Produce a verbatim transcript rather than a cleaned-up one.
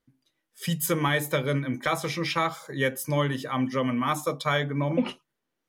Vizemeisterin im klassischen Schach, jetzt neulich am German Master teilgenommen.